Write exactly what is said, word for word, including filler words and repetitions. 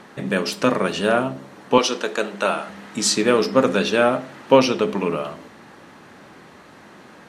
Si veus terrejar, posa't a cantar, i si veus verdejar, posa't a plorar.